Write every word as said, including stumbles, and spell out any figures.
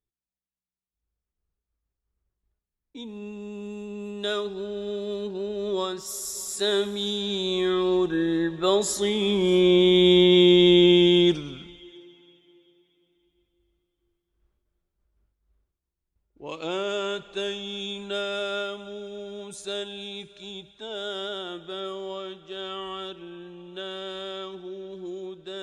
إنه هو السميع البصير وآتينا موسى الكتاب وجعلناه